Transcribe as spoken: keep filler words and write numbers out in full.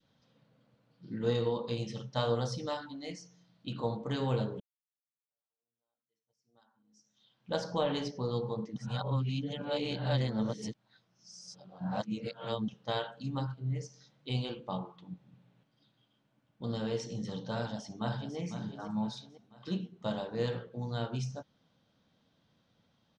Luego he insertado las imágenes y compruebo la duración de estas imágenes, las cuales puedo continuar a insertar imágenes en el Powtoon. Una vez insertadas las imágenes, le damos clic para ver una vista.